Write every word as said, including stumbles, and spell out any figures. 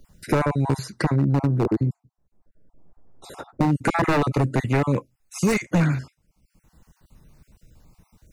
estábamos caminando y un carro lo atropelló. Sí.